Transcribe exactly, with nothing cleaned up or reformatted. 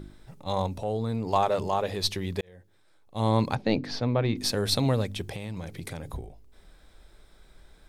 Um, Poland, a lot of lot of history there. Um, I think somebody or somewhere like Japan might be kind of cool.